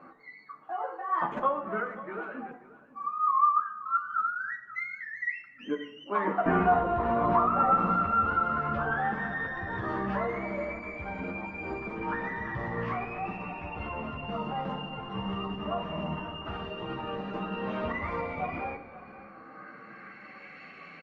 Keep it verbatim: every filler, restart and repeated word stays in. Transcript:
That was bad. That was very good. Wait.